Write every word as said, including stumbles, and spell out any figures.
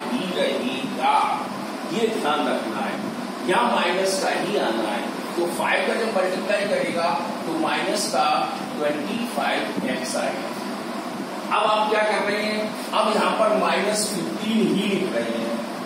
ही रहेगा, ये ध्यान रखना है। यहाँ माइनस का ही आना है, तो फाइव का जब मल्टीप्लाई करेगा तो माइनस का ट्वेंटी फाइव एक्स आएगा। अब आप क्या कर रहे हैं, अब यहाँ पर माइनस फिफ्टीन ही लिख रहे हैं,